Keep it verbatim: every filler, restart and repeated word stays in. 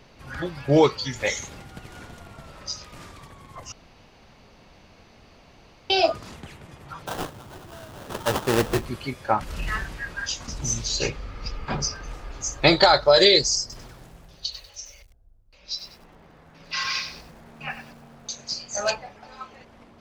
Bugou aqui, velho. Acho que ele vai ter que quicar. Não sei. Vem cá, Clarice.